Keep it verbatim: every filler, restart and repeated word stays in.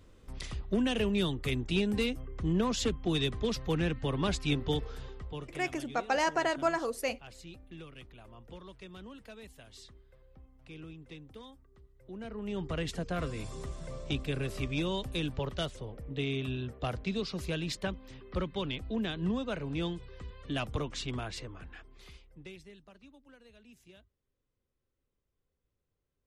Una reunión que entiende no se puede posponer por más tiempo porque cree que su papá le va a parar bolas a usted. Así lo reclaman, por lo que Manuel Cabezas, que lo intentó una reunión para esta tarde y que recibió el portazo del Partido Socialista, propone una nueva reunión la próxima semana. Desde el Partido Popular de Galicia